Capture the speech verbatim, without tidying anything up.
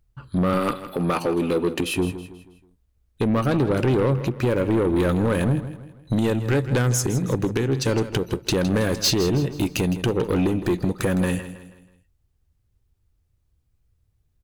ma omako wi lobo tucu i mwaka alip aryo ki pyeraryo wiye angwen myel break dancing obedo calo tuko tyen me acel i kin tuko Olympic mukene.